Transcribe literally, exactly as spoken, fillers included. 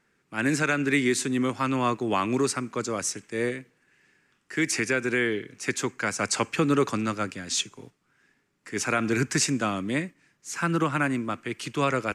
많은 사람들이 예수님을 환호하고 왕으로 삼고자 왔을 때 그 제자들을 재촉하사 저편으로 건너가게 하시고 그 사람들을 흩으신 다음에 산으로 하나님 앞에 기도하러 갔다